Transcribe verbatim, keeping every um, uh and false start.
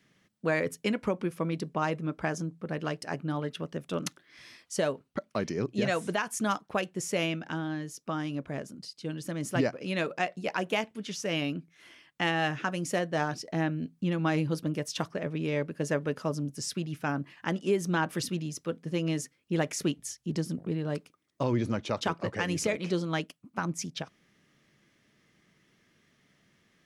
where it's inappropriate for me to buy them a present, but I'd like to acknowledge what they've done. So ideal, you yes. know, but that's not quite the same as buying a present. Do you understand? It's like, yeah. you know, uh, yeah, I get what you're saying. Uh, having said that, um, you know, my husband gets chocolate every year because everybody calls him the sweetie fan, and he is mad for sweeties. But the thing is, he likes sweets. He doesn't really like. Oh, he doesn't like chocolate. Chocolate, okay, and he certainly like... doesn't like fancy chocolate.